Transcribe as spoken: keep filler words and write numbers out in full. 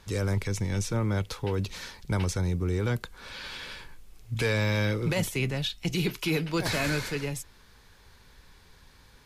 ellenkezni ezzel, mert hogy nem a zenéből élek, de... Beszédes egyébként, bocsánat, hogy ezt